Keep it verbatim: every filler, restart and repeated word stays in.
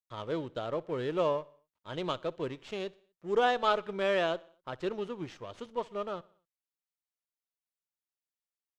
हांवें उतारो पळयलो आनी म्हाका परिक्षेंत पुराय मार्क मेळ्ळ्यात हाचेर म्हजो विश्वासूच बसलो ना.